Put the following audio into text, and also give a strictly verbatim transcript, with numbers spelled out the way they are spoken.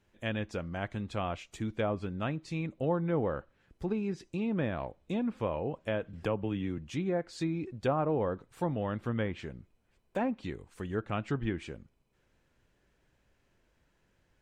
and it's a Macintosh two thousand nineteen or newer, please email info at w g x c dot org for more information. Thank you for your contribution.